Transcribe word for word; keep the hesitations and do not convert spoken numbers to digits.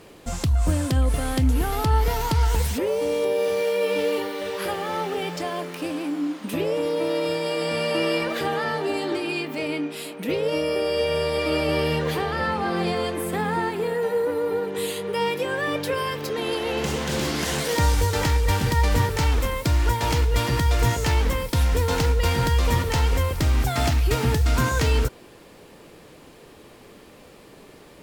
We'll open your doors, dream how we're talking, dream how we're living, dream how I answer you, then you attract me like a magnet, like a magnet, wave me like a magnet, lure me like a magnet, like you only.